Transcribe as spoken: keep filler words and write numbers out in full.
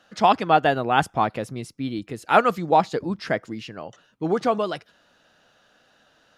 talking about that in the last podcast, me and Speedy, because I don't know if you watched the Utrecht regional, but we're talking about like